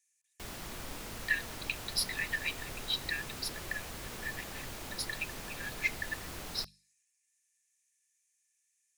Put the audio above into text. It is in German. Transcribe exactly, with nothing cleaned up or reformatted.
Damit gibt es keine einheitlichen Datumsangaben für Verwendung des gregorianischen Kalenders.